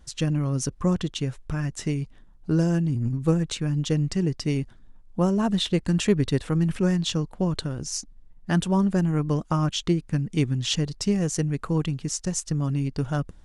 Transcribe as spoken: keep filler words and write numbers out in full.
General was a prodigy of piety, learning, virtue, and gentility, were lavishly contributed from influential quarters, and one venerable archdeacon even shed tears in recording his testimony to her